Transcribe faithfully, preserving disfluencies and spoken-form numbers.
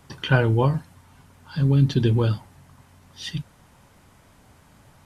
declared Ward. "I went to the well." She